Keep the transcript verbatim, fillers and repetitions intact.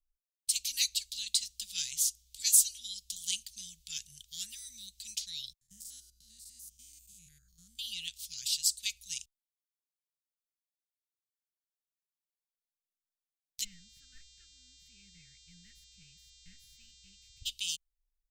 To connect your Bluetooth device, press and hold the Link Mode button on the remote control. The unit flashes quickly. Then select the home theater, in this case S C H T V.